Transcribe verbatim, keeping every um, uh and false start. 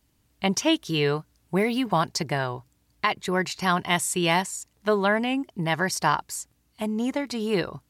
and take you where you want to go. At Georgetown S C S, the learning never stops, and neither do you.